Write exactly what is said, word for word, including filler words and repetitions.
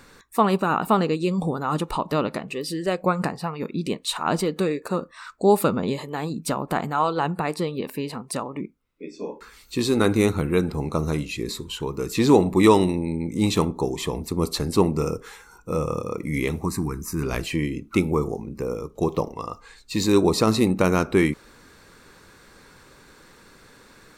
放了一把放了一个烟火然后就跑掉的感觉，其实在观感上有一点差，而且对于客郭粉们也很难以交代，然后蓝白阵也非常焦虑。没错，其实南天很认同刚才雨学所说的，其实我们不用英雄狗熊这么沉重的呃语言或是文字来去定位我们的郭董啊，其实我相信大家对